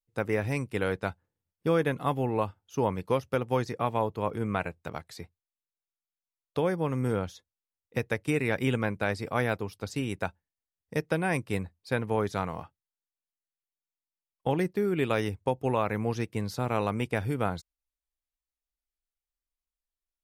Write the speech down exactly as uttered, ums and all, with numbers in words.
merkittäviä henkilöitä, joiden avulla Suomi Gospel voisi avautua ymmärrettäväksi. Toivon myös, että kirja ilmentäisi ajatusta siitä, että näinkin sen voi sanoa. Oli tyylilaji populaarimusiikin saralla mikä hyvänsä.